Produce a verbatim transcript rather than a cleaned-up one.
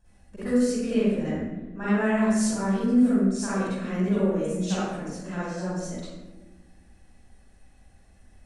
The coast is clear for them. My warehouses are hidden from sight behind the doorways and shop fronts of the houses opposite.